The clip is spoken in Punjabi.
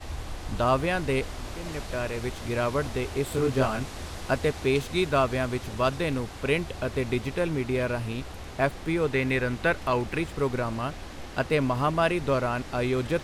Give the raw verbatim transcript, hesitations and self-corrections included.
ਦਾਅਵਿਆਂ ਦੇ ਅੰਤਿਮ ਨਿਪਟਾਰੇ ਵਿੱਚ ਗਿਰਾਵਟ ਦੇ ਇਸ ਰੁਝਾਨ ਅਤੇ ਪੇਸ਼ਗੀ ਦਾਅਵਿਆਂ ਵਿੱਚ ਵਾਧੇ ਨੂੰ ਪ੍ਰਿੰਟ ਅਤੇ ਡਿਜੀਟਲ ਮੀਡੀਆ ਰਾਹੀਂ ਐੱਫ ਪੀ ਓ ਦੇ ਨਿਰੰਤਰ ਆਉਟਰੀਚ ਪ੍ਰੋਗਰਾਮਾਂ ਅਤੇ ਮਹਾਮਾਰੀ ਦੌਰਾਨ ਆਯੋਜਤ